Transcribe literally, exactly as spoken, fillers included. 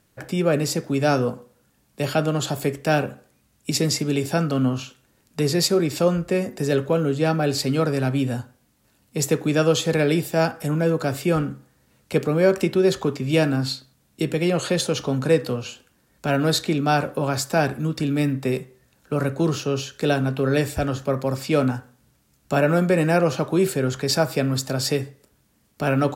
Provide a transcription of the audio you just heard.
activa en ese cuidado, dejándonos afectar y sensibilizándonos desde ese horizonte desde el cual nos llama el Señor de la vida. Este cuidado se realiza en una educación que promueve actitudes cotidianas y pequeños gestos concretos para no esquilmar o gastar inútilmente los recursos que la naturaleza nos proporciona, para no envenenar los acuíferos que sacian nuestra sed, para no